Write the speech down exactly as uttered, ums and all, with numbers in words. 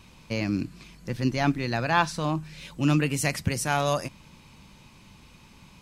eh, del Frente Amplio, el abrazo, un hombre que se ha expresado